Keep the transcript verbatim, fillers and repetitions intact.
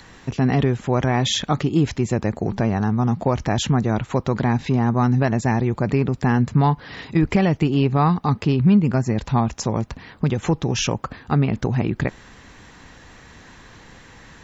Erőforrás, aki évtizedek óta jelen van a kortárs magyar fotográfiában, vele zárjuk a délutánt ma. Ő Keleti Éva, aki mindig azért harcolt, hogy a fotósok a méltó helyükre